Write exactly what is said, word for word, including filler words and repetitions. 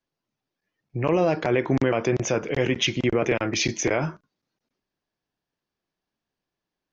Nola da kalekume batentzat herri txiki batean bizitzea?